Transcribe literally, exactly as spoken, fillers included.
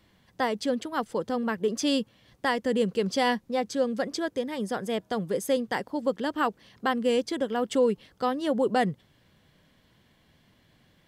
tại trường Trung học phổ thông Mạc Đĩnh Chi. Tại thời điểm kiểm tra, nhà trường vẫn chưa tiến hành dọn dẹp tổng vệ sinh tại khu vực lớp học, bàn ghế chưa được lau chùi, có nhiều bụi bẩn.